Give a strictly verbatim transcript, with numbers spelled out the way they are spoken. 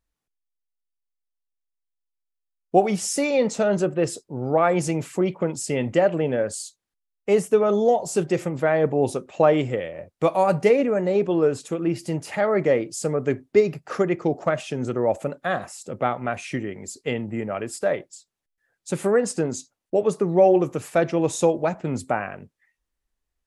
What we see in terms of this rising frequency and deadliness is there are lots of different variables at play here, but our data enable us to at least interrogate some of the big critical questions that are often asked about mass shootings in the United States. So for instance, what was the role of the federal assault weapons ban